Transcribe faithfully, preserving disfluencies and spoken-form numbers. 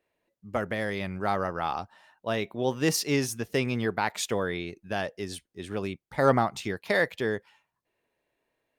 barbarian, rah, rah, rah. Like, well, this is the thing in your backstory that is is really paramount to your character.